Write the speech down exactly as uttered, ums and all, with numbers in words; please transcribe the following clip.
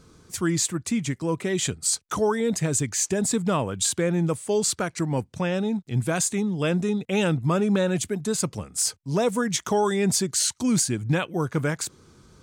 Three strategic locations. Corient has extensive knowledge spanning the full spectrum of planning, investing, lending, and money management disciplines. Leverage Corient's exclusive network of experts